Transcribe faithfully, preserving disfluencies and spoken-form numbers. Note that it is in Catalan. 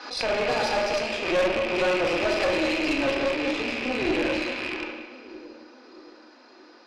servei de massatge sensorial corporal i mesures que dirigin les definicions produïdes.